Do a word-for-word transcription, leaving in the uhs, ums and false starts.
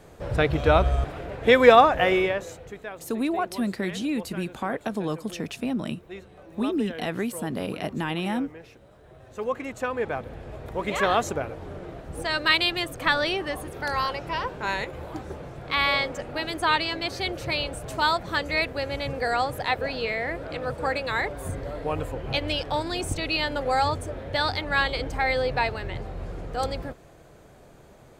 Thank you, Doug. Here we are, A E S twenty sixteen. So we want to encourage you to be part of a local church family. We meet every Sunday at nine a.m. So what can you tell me about it? What can you yeah. tell us about it? So my name is Kelly. This is Veronica. Hi. And Women's Audio Mission trains twelve hundred women and girls every year in recording arts. Wonderful. In the only studio in the world built and run entirely by women. The only